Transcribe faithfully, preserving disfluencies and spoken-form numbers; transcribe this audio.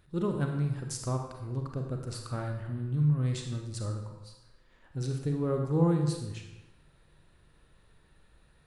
Little Emily had stopped and looked up at the sky in her enumeration of these articles, as if they were a glorious mission.